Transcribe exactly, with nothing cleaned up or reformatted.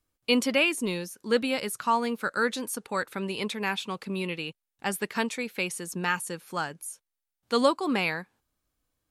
In today's news, Libya is calling for urgent support from the international community as the country faces massive floods. The local mayor,